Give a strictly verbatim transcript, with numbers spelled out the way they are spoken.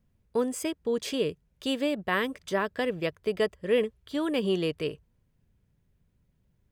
उनसे पूछिए कि वे बैंक जाकर व्यक्तिगत ऋण क्यों नहीं लेते।